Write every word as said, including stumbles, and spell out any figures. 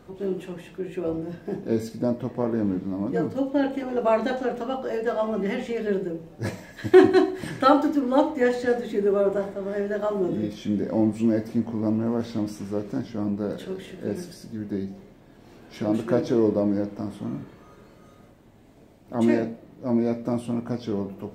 Mutluyum çok şükür şu anda. Eskiden toparlayamıyordun ama değil ya, mi? Toplarken öyle bardaklar, tabak evde kalmadı. Her şeyi kırdım. Tam tutup lap diye aşağı düşüyordu bardak, tabak evde kalmadı. İyi, şimdi omzunu etkin kullanmaya başlamışsın zaten. Şu anda eskisi gibi değil. Şu anda kaç ay oldu ameliyattan sonra? Ameliyat, ameliyattan sonra kaç ay oldu top?